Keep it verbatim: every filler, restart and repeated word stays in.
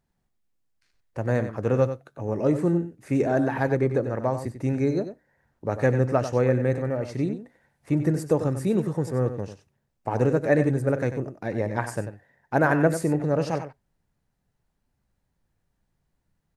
تمام حضرتك، هو الايفون فيه اقل حاجه بيبدا من اربعة وستين جيجا، وبعد كده بنطلع شويه ل مية وتمنية وعشرين، في ميتين وستة وخمسين وفي خمسمية واتناشر. فحضرتك انا بالنسبه لك هيكون يعني احسن؟ انا عن نفسي ممكن ارشح.